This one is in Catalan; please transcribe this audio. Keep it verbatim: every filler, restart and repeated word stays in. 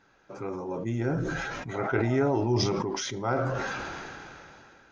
El perímetre de la via requeria l'ús aproximat